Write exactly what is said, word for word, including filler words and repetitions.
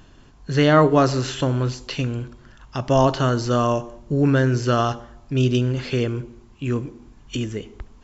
There was something about the woman's meeting him easy.